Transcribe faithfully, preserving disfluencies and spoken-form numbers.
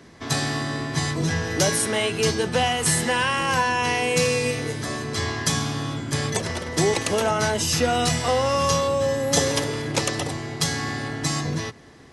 Let's make it the best night. We'll put on a show.